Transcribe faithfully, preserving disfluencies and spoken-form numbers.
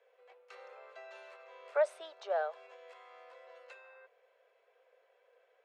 Proceed, Joe.